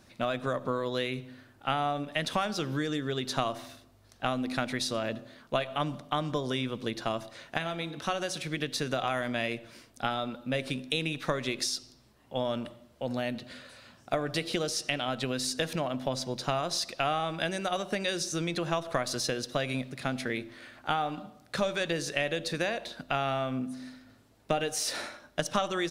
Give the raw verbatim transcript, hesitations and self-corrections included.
Now, I grew up rurally, um, and times are really, really tough out in the countryside, like um, unbelievably tough. And I mean, part of that's attributed to the R M A um, making any projects on, on land a ridiculous and arduous, if not impossible task. Um, and then the other thing is the mental health crisis that is plaguing the country. Um, COVID has added to that, um, but it's, it's part of the reason